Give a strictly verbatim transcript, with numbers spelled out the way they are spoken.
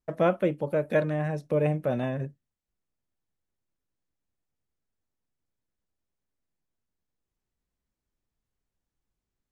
papa y poca carne a esas pobres empanadas.